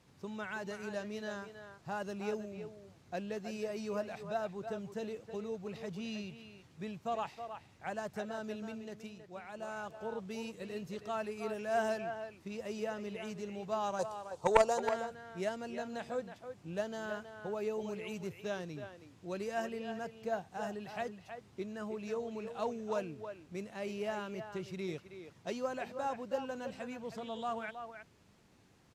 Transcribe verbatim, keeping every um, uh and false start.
ثم عاد إلى منى هذا اليوم الذي يا أيها الأحباب تمتلئ قلوب الحجيج بالفرح على تمام المنة وعلى قرب الانتقال إلى الأهل في أيام العيد المبارك. هو لنا يا من لم نحج، لنا هو يوم العيد الثاني، ولأهل مكة أهل الحج إنه اليوم الأول من أيام التشريق. أيها الأحباب، دلنا الحبيب صلى الله عليه وسلم